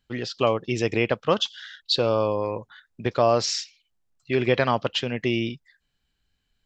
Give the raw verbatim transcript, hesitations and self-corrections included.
W S Cloud is a great approach. So because you'll get an opportunity